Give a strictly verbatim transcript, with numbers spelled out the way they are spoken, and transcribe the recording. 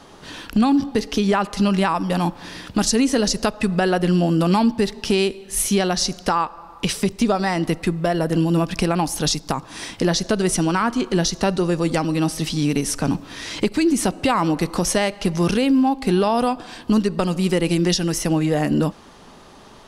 Non perché gli altri non li abbiano. Marcianise è la città più bella del mondo, non perché sia la città effettivamente più bella del mondo, ma perché è la nostra città, è la città dove siamo nati, è la città dove vogliamo che i nostri figli crescano. E quindi sappiamo che cos'è che vorremmo che loro non debbano vivere, che invece noi stiamo vivendo.